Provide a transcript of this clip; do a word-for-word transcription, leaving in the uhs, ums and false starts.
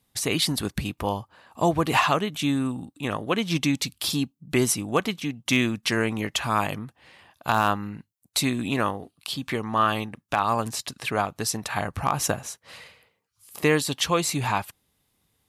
conversations with people. Oh, what, how did you, you know, what did you do to keep busy? What did you do during your time, um, to, you know, keep your mind balanced throughout this entire process? There's a choice you have.